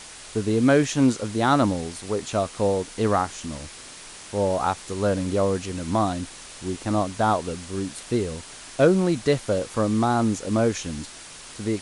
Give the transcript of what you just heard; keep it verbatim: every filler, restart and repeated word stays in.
They're the emotions of the animals which are called irrational, for after learning the origin of mind, we cannot doubt that brutes feel, only differ from man's emotions to the